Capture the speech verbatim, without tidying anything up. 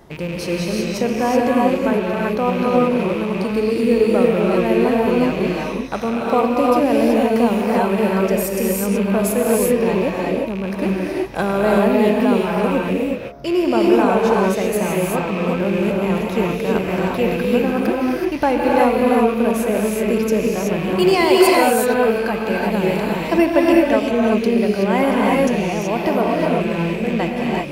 അതിനുശേഷം ചെറുതായിട്ട് പൈപ്പ് തുറന്നുകൊണ്ട് നമുക്കിതിൽ ഈ ഒരു ബബിളിൽ വെള്ളം ഇല്ലാവും. അപ്പം പുറത്തേക്ക് വെള്ളം നീക്കാവുന്ന അവിടെ ജസ്റ്റ് നമ്മൾ പ്രസ് ചെയ്ത് കൊടുത്താൽ നമ്മൾക്ക് വെള്ളം നീക്കാവുന്നതാണ്. ഇനി ഈ ബബിൾ ആവശ്യമുള്ള സൈസ് ആവുമ്പോൾ നമ്മളൊന്ന് ഇറക്കി എടുക്കുക. ഇറക്കി എടുക്കുമ്പോൾ നമുക്ക് ഈ പൈപ്പിൻ്റെ അവിടെ നമ്മൾ പ്രസ് ചെയ്ത് തിരിച്ചെടുത്താൽ മതി. ഇനി ആ എക്സ്ട്രാ വെള്ളം കട്ട് ചെയ്ത് കളയാം. അപ്പോൾ ഇപ്പോൾ ടിക്ടോക്കിലും യൂട്യൂബിലൊക്കെ വയറായ വാട്ടർ ബബിൾ ഉണ്ടാക്കിയത്.